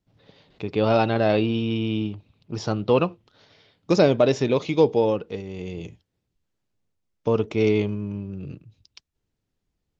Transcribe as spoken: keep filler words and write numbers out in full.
que el que va a ganar ahí es Santoro. Cosa que me parece lógico por, eh, porque mm,